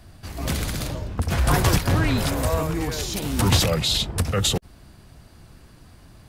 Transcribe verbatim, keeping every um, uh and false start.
I will free you from your shame. Precise. Excellent.